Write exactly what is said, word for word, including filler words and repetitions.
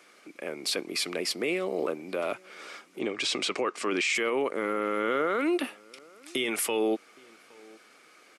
and sent me some nice mail and, uh, you know, just some support for the show. And in full